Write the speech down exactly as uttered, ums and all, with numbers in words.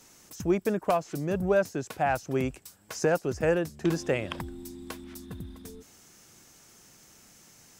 Sweeping across the Midwest this past week, Seth was headed to the stand.